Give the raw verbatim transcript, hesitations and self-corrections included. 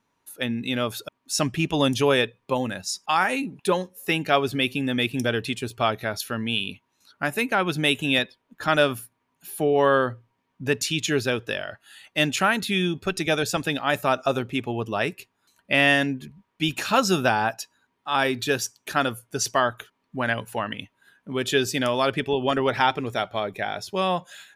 and, you know, if some people enjoy it, bonus. I don't think I was making the Making Better Teachers podcast for me. I think I was making it kind of for the teachers out there and trying to put together something I thought other people would like. And because of that, I just kind of, the spark went out for me, which is, you know, a lot of people wonder what happened with that podcast. Well,